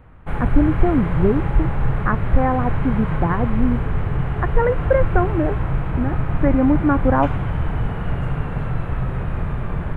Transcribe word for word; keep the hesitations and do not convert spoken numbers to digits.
aquele teu jeito, aquela atividade, aquela expressão mesmo, né? Seria muito natural.